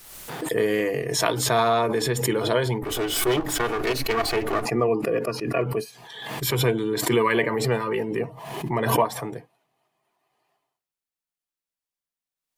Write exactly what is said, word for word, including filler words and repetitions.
eh, salsa de ese estilo, ¿sabes? Incluso el swing, ¿sabes lo que es? Que vas ahí como haciendo volteretas y tal, pues eso es el estilo de baile que a mí se me da bien, tío. Manejo bastante.